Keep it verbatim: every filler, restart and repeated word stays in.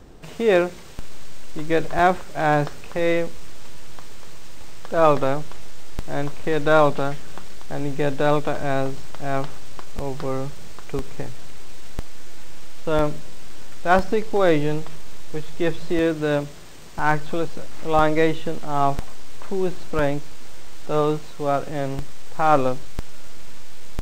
Here you get F as K delta and K delta, and you get delta as F over two K. So that's the equation which gives you the actual elongation of two springs, those who are in parallel.